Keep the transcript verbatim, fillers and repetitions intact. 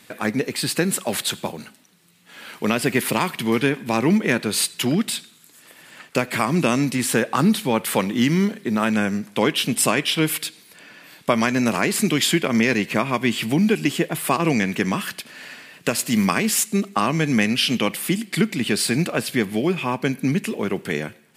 eigene Existenz aufzubauen. Und als er gefragt wurde, warum er das tut, da kam dann diese Antwort von ihm in einer deutschen Zeitschrift: Bei meinen Reisen durch Südamerika habe ich wunderliche Erfahrungen gemacht, dass die meisten armen Menschen dort viel glücklicher sind als wir wohlhabenden Mitteleuropäer.